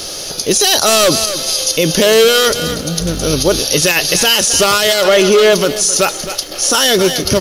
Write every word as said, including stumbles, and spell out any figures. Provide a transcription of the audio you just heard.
Is that uh Imperator? What is that? Is that Saya right here? But Saya can